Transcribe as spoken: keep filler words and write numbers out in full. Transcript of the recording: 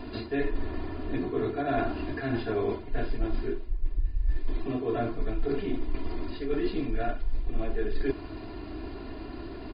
そして心から感謝をいたします。この講談交換の時、主ご自身がこの交わりを祝福